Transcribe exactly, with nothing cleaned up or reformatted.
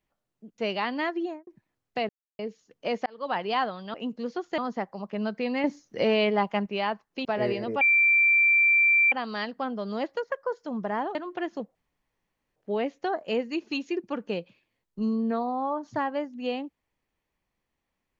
se gana bien, pero es, es algo variado, ¿no? Incluso, se, o sea, como que no tienes eh, la cantidad para bien o para, para mal, cuando no estás acostumbrado a hacer un presupuesto, es difícil porque no sabes bien